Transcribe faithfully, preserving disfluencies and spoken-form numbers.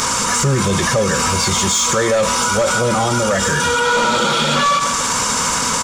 through the decoder. This is just straight up what went on the record.